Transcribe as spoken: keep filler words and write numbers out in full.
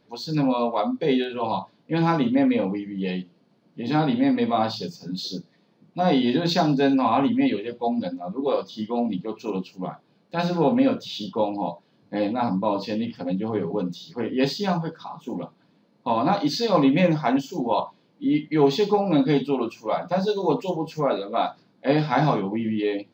不是那么完备，就是说哈，因为它里面没有 V B A， 也就是它里面没办法写程式，那也就象征哈，它里面有些功能啊，如果有提供你就做得出来，但是如果没有提供哈，哎，那很抱歉，你可能就会有问题，会也是一样会卡住了。哦，那 Excel 里面函数哦，有有些功能可以做得出来，但是如果做不出来怎么办？哎，还好有 V B A。